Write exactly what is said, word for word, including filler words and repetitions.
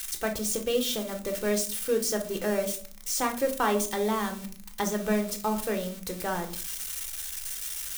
participation of the first fruits of the earth, sacrifice a lamb as a burnt offering to God.